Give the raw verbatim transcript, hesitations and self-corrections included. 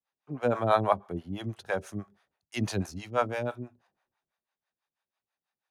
Und wenn wir einfach bei jedem Treffen intensiver werden